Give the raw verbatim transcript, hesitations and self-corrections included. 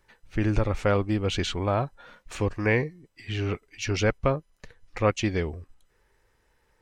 Fill de Rafael Vives i Solà, forner, i Josepa Roig i Deu.